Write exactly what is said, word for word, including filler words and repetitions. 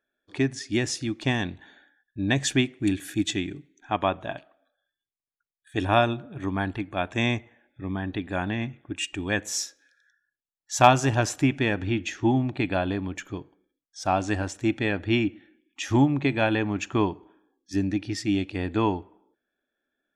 Kids, yes, you can. Next week we'll feature you. How about that? فی الحال romantic باتیں، romantic گانے، کچھ ڈویٹس. ساز ہستی پہ ابھی جھوم کے گالے مجھ کو، ساز ہستی پہ ابھی جھوم کے گالے مجھ کو، زندگی سے یہ کہہ دو